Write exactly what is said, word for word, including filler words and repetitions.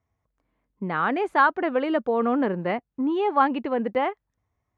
நானே சாப்பிட வெளியில போகணும்னு இருந்தேன், நீயே வாங்கிட்டு வந்துட்ட.